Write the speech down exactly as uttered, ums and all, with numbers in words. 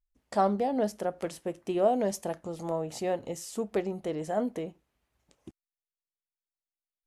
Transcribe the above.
cambia nuestra perspectiva, nuestra cosmovisión. Es súper interesante.